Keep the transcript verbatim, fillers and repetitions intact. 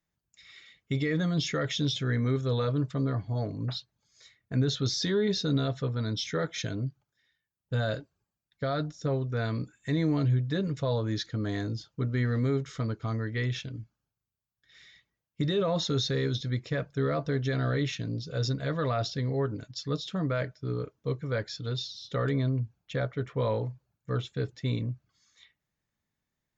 He gave them instructions to remove the leaven from their homes, and this was serious enough of an instruction that God told them anyone who didn't follow these commands would be removed from the congregation. He did also say it was to be kept throughout their generations as an everlasting ordinance. Let's turn back to the book of Exodus, starting in chapter twelve, verse fifteen.